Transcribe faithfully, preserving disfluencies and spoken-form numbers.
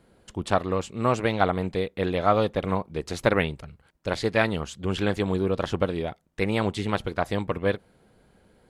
escucharlos nos venga a la mente el legado eterno de Chester Bennington. Tras siete años de un silencio muy duro tras su pérdida, tenía muchísima expectación por ver